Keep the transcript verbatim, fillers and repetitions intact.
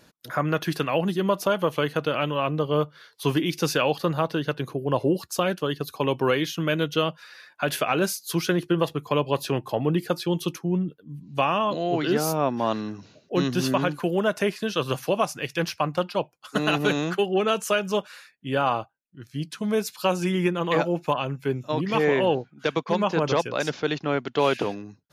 haben natürlich dann auch nicht immer Zeit, weil vielleicht hat der ein oder andere, so wie ich das ja auch dann hatte, ich hatte in Corona-Hochzeit, weil ich als Collaboration Manager halt für alles zuständig bin, was mit Kollaboration und Kommunikation zu tun war oh, und ist. Oh ja, Mann. Und mhm. das war halt Corona-technisch, also davor war es ein echt entspannter Job. Mhm. Aber in Corona-Zeiten so, ja, wie tun wir jetzt Brasilien an ja. Europa anbinden? Okay. Wie machen wir, oh, da bekommt der Job eine völlig neue Bedeutung.